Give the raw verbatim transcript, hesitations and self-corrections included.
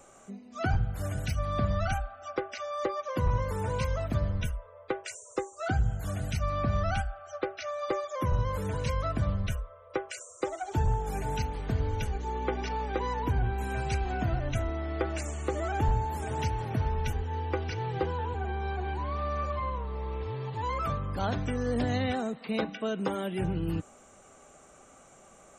कातिल है आंखें पर नारियल